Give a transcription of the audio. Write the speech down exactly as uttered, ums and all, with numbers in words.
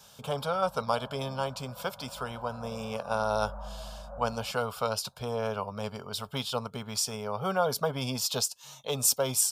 he came to Earth. It might have been in nineteen fifty-three when the uh, when the show first appeared, or maybe it was repeated on the B B C, or who knows, maybe he's just in space